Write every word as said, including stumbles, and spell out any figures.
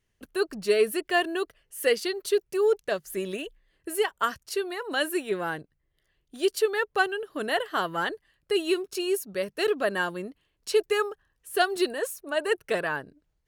عمارتک جٲیزٕ کرنک سیشن چھ تیوٗت تفصیلی ز اتھ چھ مےٚ مزٕ یوان۔ یہ چھ مےٚ پنن ہنر ہاوان تہٕ یم چیز بہتر بناوٕنۍ چھ تم سمجھنس مدد کران۔